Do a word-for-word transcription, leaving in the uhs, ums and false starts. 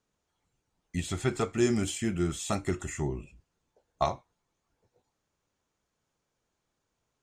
Il se fait appeler monsieur de Saint-quelque-chose. Ah ?